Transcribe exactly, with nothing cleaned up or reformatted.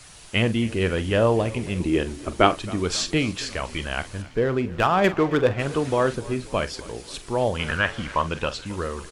Andy gave a yell like an Indian about to do a stage scalping act and fairly dived over the handlebars of his bicycle, sprawling in a heap on the dusty road.